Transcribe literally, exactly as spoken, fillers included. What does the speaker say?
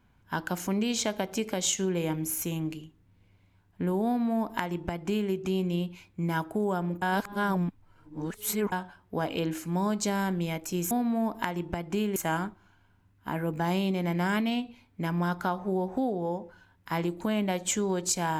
akafundisha katika shule ya msingi. Luumu alibadili dini na kuwa Mkristo wa elfu moja mia tisa. Luumu alibadili saa arobaini na nane na mwaka huo huo alikwenda chuo cha